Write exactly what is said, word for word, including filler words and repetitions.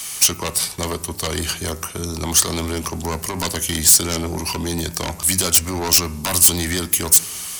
Przykład nawet tutaj, jak na Myślanym Rynku była próba takiej syreny, uruchomienie, to widać było, że bardzo niewielki od